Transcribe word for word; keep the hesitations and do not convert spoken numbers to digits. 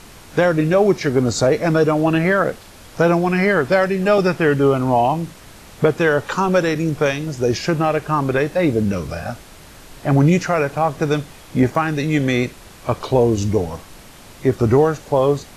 They already know what you're going to say, and they don't want to hear it. They don't want to hear it. They already know that they're doing wrong, but they're accommodating things they should not accommodate. They even know that. And when you try to talk to them, you find that you meet a closed door. If the door is closed,